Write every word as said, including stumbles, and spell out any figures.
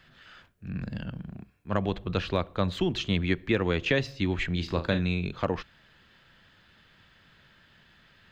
работа подошла к концу, точнее, ее первая часть, и, в общем, есть локальные хорошие.